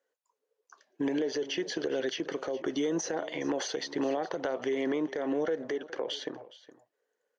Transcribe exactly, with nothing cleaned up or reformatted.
Nell'esercizio della reciproca obbedienza è mossa e stimolata da veemente amore del prossimo.